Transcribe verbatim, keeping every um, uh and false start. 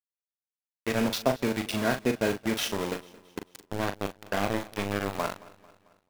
Erano state originate dal dio Sole e destinate a guidare il genere umano.